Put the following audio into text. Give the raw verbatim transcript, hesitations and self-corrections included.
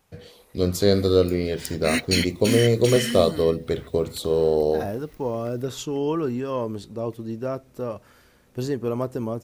Non sei andato all'università, quindi come com'è stato il percorso? Eh, dopo eh, da solo io mi- da autodidatta, per esempio la matematica.